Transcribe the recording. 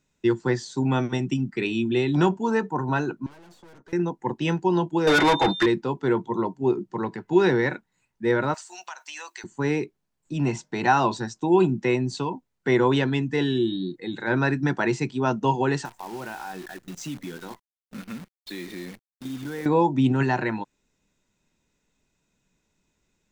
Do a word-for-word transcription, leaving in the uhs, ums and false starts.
partido fue sumamente increíble. No pude, por mal, mala suerte, no, por tiempo no pude verlo completo, pero por lo, por lo que pude ver, de verdad fue un partido que fue inesperado, o sea, estuvo intenso, pero obviamente el, el Real Madrid me parece que iba dos goles a favor al, al principio, ¿no? Uh-huh. Sí, sí. Y luego vino la remontada.